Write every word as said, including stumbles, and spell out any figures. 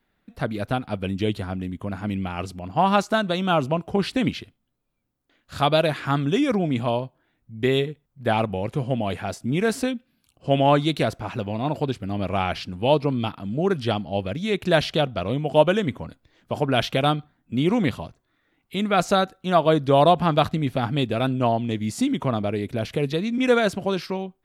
طبیعتاً اولین جایی که حمله میکنه همین مرزبان‌ها هستند و این مرزبان کشته میشه. خبر حمله رومی‌ها به دربارت همای هست میرسه. همای یکی از پهلوانان خودش به نام رشنواد رو مأمور جمع‌آوری یک لشکر برای مقابله میکنه و خب لشکرم نیرو میخواد. این وسط این آقای داراب هم وقتی میفهمه دارن نام نویسی میکنن برای یک لشکر جدید، میره و اسم خودش رو